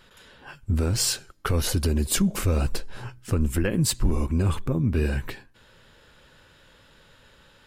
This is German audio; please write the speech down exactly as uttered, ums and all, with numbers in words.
Was kostet eine Zugfahrt von Flensburg nach Bamberg?